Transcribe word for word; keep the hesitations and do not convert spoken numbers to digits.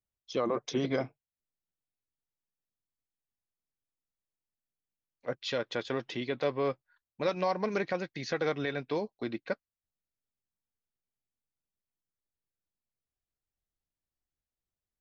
चलो ठीक है। अच्छा अच्छा, चलो ठीक है तब। मतलब नॉर्मल मेरे ख्याल से टी शर्ट अगर ले लें तो कोई दिक्कत।